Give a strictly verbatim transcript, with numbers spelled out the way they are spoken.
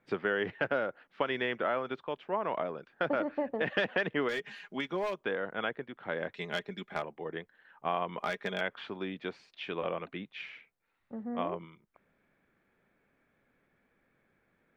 It's a very funny named island. It's called Toronto Island. Anyway, we go out there, and I can do kayaking. I can do paddleboarding. Um, I can actually just chill out on a beach. Mm-hmm. Um,